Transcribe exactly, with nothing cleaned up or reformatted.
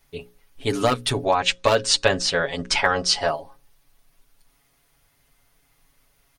He loved to watch Bud Spencer and Terence Hill.